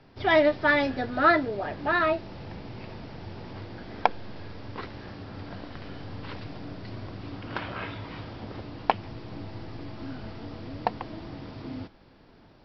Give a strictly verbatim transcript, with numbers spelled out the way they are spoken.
Try to find the manual. Bye.